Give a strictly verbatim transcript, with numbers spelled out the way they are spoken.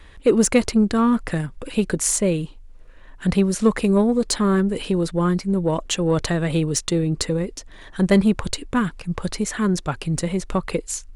It was getting darker, but he could see, and he was looking all the time that he was winding the watch or whatever he was doing to it, and then he put it back and put his hands back into his pockets.